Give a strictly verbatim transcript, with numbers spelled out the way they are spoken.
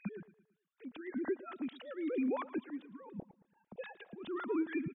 three hundred thousand scary men walk the streets of Rome. That was a revolution.